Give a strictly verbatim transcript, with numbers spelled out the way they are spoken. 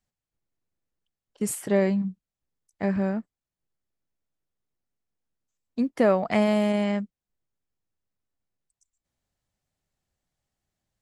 Que estranho. Aham. Então, é...